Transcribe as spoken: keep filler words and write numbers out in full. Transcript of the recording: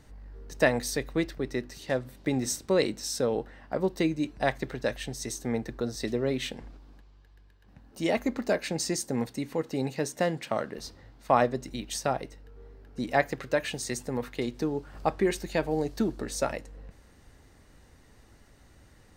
The tanks equipped with it have been displayed, so I will take the active protection system into consideration. The active protection system of T fourteen has ten charges, five at each side. The active protection system of K two appears to have only two per side.